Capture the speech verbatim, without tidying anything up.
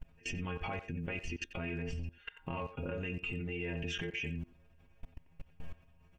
This is my Python Basics playlist. I'll put a link in the uh, description.